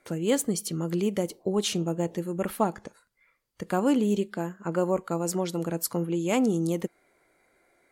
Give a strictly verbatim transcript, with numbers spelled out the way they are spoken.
словесности могли дать очень богатый выбор фактов. Таковы лирика, оговорка о возможном городском влиянии не до...